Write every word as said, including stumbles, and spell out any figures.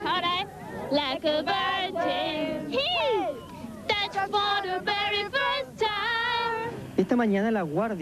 好来 ，like a virgin, that's for the very first time. Esta mañana la guardia